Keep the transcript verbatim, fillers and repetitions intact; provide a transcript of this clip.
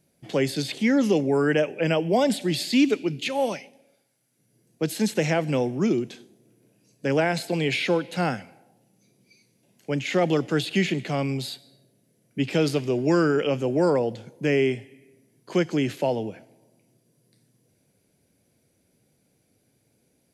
places hear the word and at once receive it with joy. But since they have no root, they last only a short time. When trouble or persecution comes because of the word of the world, they quickly fall away.